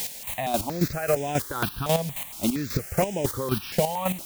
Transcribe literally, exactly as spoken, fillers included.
at home title lock dot com and use the promo code Sean